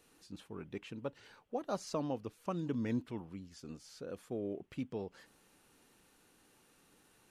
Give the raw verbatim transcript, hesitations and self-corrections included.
for addiction, but what are some of the fundamental reasons uh, for people